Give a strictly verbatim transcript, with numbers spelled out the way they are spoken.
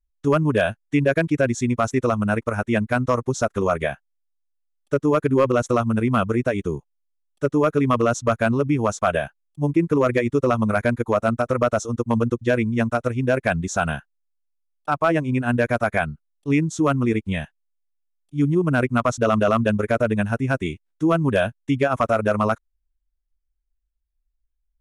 Tuan Muda, tindakan kita di sini pasti telah menarik perhatian kantor pusat keluarga. Tetua kedua belas telah menerima berita itu. Tetua kelima belas bahkan lebih waspada. Mungkin keluarga itu telah mengerahkan kekuatan tak terbatas untuk membentuk jaring yang tak terhindarkan di sana. Apa yang ingin Anda katakan? Lin Xuan meliriknya. Yunyu menarik napas dalam-dalam dan berkata dengan hati-hati, Tuan Muda, tiga avatar Dharma Lak